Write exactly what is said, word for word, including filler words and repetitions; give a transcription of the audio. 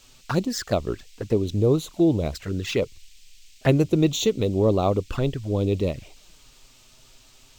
I discovered that there was no schoolmaster in the ship, and that the midshipmen were allowed a pint of wine a day.